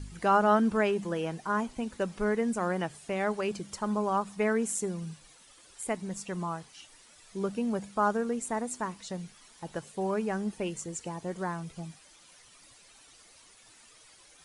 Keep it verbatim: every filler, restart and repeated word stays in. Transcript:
got on bravely, and I think the Burdens are in a fair way to tumble off very soon," said Mister March, looking with fatherly satisfaction at the four young faces gathered round him.